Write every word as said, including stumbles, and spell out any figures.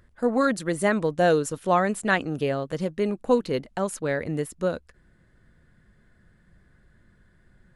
Her words resembled those of Florence Nightingale that have been quoted elsewhere in this book.